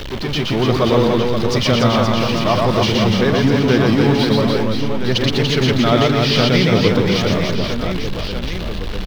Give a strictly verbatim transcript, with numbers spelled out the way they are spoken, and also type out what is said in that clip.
פוטין שיקראו לך לא חצי שנה, שבעה חודשים, בין דיון לדיון, יש תיקים שמתנהלים שנים בבית המשפט.